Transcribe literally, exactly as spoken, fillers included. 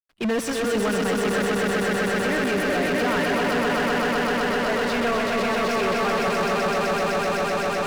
You know, this is really one of my favorite interviews that I've done. Did you know